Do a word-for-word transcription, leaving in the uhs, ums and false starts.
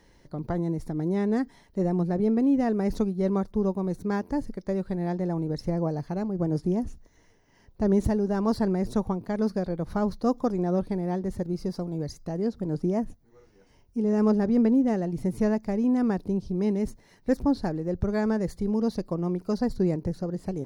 acompañan esta mañana. Le damos la bienvenida al maestro Guillermo Arturo Gómez Mata, secretario general de la Universidad de Guadalajara. Muy buenos días. También saludamos al maestro Juan Carlos Guerrero Fausto, coordinador general de servicios universitarios. Buenos días. Muy buenos días. Y le damos la bienvenida a la licenciada Karina Martín Jiménez, responsable del programa de estímulos económicos a estudiantes sobresalientes.